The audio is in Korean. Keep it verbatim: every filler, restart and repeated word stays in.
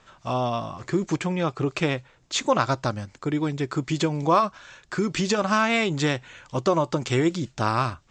어, 교육부총리가 그렇게 치고 나갔다면, 그리고 이제 그 비전과 그 비전 하에 이제 어떤 어떤 계획이 있다.